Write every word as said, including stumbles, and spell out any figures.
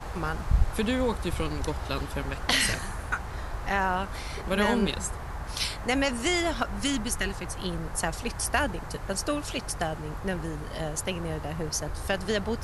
Man. För du åkte ju från Gotland för en vecka sedan. Ja, var det men, ångest? Nej, men vi, vi beställde faktiskt in så här flyttstädning, typ en stor flyttstädning när vi eh, stängde ner det där huset. För att vi har bott